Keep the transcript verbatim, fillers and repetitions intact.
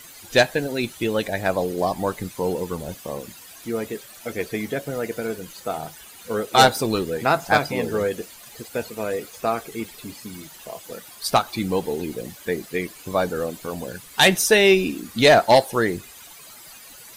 definitely feel like I have a lot more control over my phone. You like it? Okay, so you definitely like it better than stock. Or Absolutely. Not stock Absolutely. Android, to specify stock H T C software. Stock T-Mobile, even. They, they provide their own firmware. I'd say, yeah, all three.